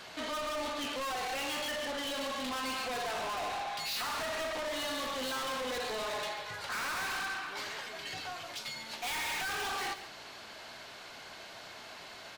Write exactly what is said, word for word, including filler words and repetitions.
গর্ভবতী কয়, প্যানেতে পড়িলে মতি মানিক পয়দা হয়, সাপেতে পড়িলে মতি লাল বলে কয়।